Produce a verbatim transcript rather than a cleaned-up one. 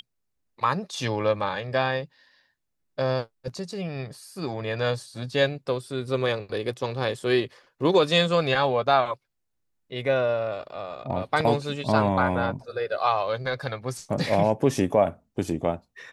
蛮久了嘛，应该呃接近四五年的时间都是这么样的一个状态。所以如果今天说你要我到一个呃哦，呃办超，公室去上班啊哦之类的啊，那可能不是。哦哦，不习惯，不习惯。